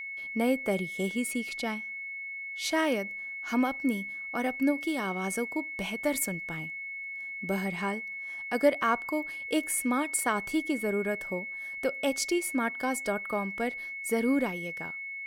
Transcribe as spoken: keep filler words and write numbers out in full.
नए तरीके ही सीख जाएं। शायद हम अपनी और अपनों की आवाज़ों को बेहतर सुन पाएं। बहरहाल, अगर आपको एक स्मार्ट साथी की ज़रूरत हो तो H T Smartcast dot com पर ज़रूर आइएगा।